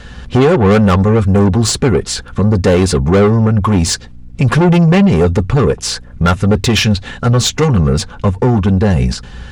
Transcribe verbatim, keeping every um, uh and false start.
Here were a number of noble spirits from the days of Rome and Greece, including many of the poets, mathematicians, and astronomers of olden days.